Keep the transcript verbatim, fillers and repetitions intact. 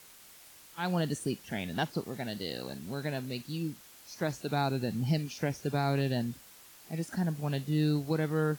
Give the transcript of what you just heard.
I wanted to sleep train, and that's what we're going to do. And we're going to make you stressed about it and him stressed about it. And I just kind of want to do whatever